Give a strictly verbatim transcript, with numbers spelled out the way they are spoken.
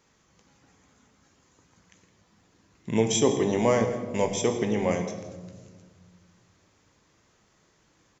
Ну все понимает, но все понимает.